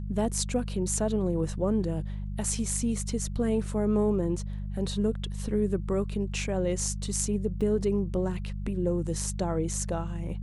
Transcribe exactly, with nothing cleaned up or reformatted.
That struck him suddenly with wonder, as he ceased his playing for a moment and looked through the broken trellis to see the building black below the starry sky.